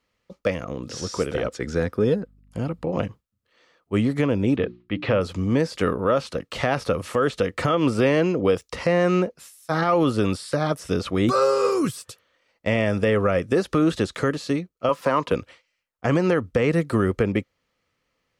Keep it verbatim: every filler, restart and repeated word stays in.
bound liquidity That's up. That's exactly it. Attaboy. Well, you're going to need it because Mister Rusticasta Versta comes in with ten thousand sats this week. Boost! And they write, this boost is courtesy of Fountain. I'm in their beta group, and because